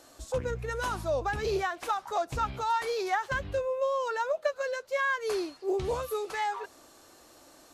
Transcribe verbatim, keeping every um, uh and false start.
Super cremoso! Va via, zocco, zoccoria! Santo Mumu, la mucca con gli occhiali! Un buon super!